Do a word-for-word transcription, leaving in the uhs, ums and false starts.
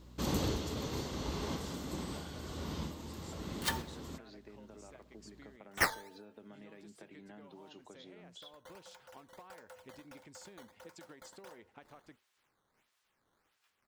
President de la República Francesa de manera interina en dues ocasions.